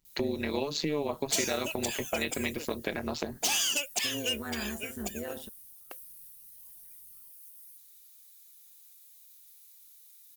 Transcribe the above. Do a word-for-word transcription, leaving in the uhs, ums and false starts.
tu negocio o has considerado como que expandir también tus fronteras? No sé. Sí, bueno, en ese sentido yo